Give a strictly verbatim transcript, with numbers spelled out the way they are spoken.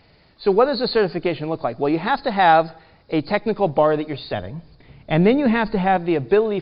So what does a certification look like? Well, you have to have a technical bar that you're setting, and then you have to have the ability